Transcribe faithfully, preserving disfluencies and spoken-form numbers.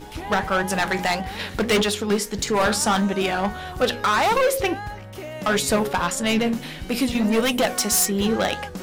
records and everything, but they just released the To Our Son video, which I always think are so fascinating because you really get to see like